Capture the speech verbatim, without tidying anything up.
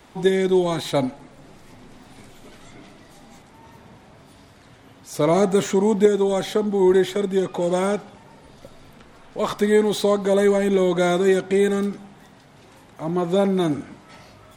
deedu waa shan salaada shuruuddeedu waa shan buu yihi shardiga koobaad waktigii inuu soo galay waa in la ogaado yaqiinan ama dannan